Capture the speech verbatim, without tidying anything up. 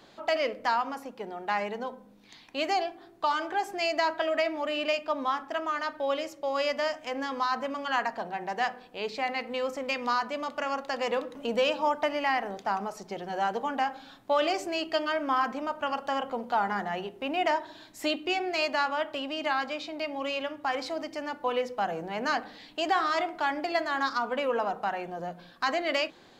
ഹോട്ടലിൽ താമസിക്കുന്നുണ്ടായിരുന്നു. ഇതിൽ കോൺഗ്രസ് നേതാക്കളുടെ മുറിയിലേക്ക് മാത്രമാണ് പോലീസ് പോയത് എന്ന് മാധ്യമങ്ങൾ അടക്കം കണ്ടത്. ഏഷ്യാനെറ്റ് ന്യൂസിന്റെ മാധ്യമ പ്രവർത്തകരും ഇതേ ഹോട്ടലിലായിരുന്നു താമസിച്ചിരുന്നത്. അതുകൊണ്ട് പോലീസ് നീക്കങ്ങൾ മാധ്യമ പ്രവർത്തകർക്കും കാണാനായി. പിന്നീട് സി പി എം നേതാവ് ടി വി രാജേഷിന്റെ മുറിയിലും പരിശോധിച്ചെന്ന് പോലീസ് പറയുന്നു. എന്നാൽ ഇത് ആരും കണ്ടില്ലെന്നാണ് അവിടെയുള്ളവർ പറയുന്നത്. അതിനിടെ